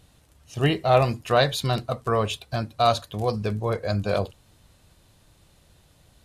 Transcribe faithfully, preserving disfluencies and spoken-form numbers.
Three armed tribesmen approached and asked what the boy and the elder